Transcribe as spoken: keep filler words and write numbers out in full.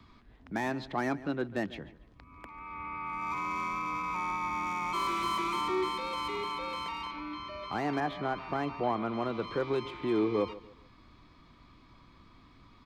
Man's triumphant adventure. I am astronaut Frank Borman, one of the privileged few who have